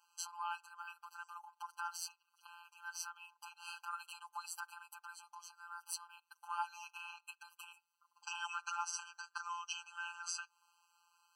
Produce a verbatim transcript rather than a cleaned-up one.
sono altre, magari potrebbero comportarsi eh, diversamente, però le chiedo questa che avete preso in considerazione, quale è e perché? È una classe di tecnologie diverse.